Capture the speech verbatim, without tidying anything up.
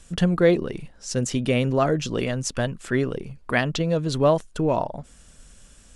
him greatly, since he gained largely and spent freely, granting of his wealth to all.